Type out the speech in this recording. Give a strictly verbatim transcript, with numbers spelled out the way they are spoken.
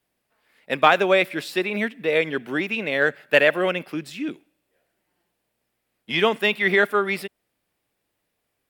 And by the way, if you're sitting here today and you're breathing air, that everyone includes you. You don't think you're here for a reason?